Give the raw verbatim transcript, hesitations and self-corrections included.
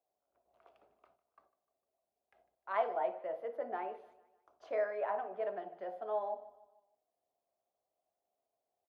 I like this. It's a nice cherry. I don't get a medicinal